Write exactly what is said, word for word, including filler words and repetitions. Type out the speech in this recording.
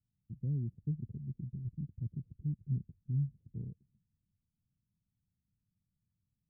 Various physical disabilities participate in extreme sports.